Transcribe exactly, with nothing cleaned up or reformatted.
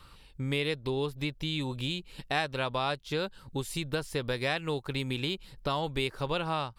मेरे दोस्तै दी धीऊ गी हैदराबाद च उस्सी दस्से बगैर नौकरी मिली तां ओह् बेखबर हा।